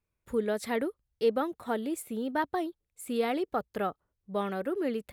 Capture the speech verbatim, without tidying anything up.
ଫୁଲଛାଡ଼ୁ ଏବଂ ଖଲି ସିଇଁବା ପାଇଁ ଶିଆଳି ପତ୍ର ବଣରୁ ମିଳିଥାଏ ।